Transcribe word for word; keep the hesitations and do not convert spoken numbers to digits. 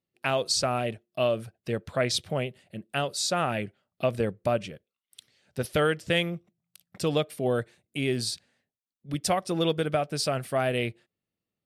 outside of their price point and outside of their budget. The third thing to look for is, we talked a little bit about this on Friday,